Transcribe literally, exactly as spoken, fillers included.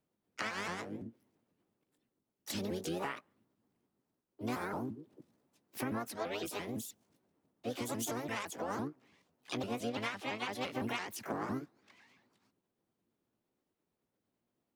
Um, can we do that? No. For multiple reasons. Because I'm still in grad school, and because even after I graduate from grad school,